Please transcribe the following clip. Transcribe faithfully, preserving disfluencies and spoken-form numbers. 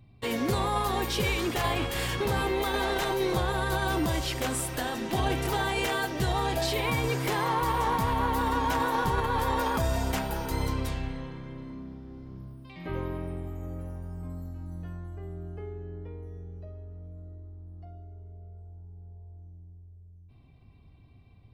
Ноченькой, мама, мамочка, с тобой твоя доченька.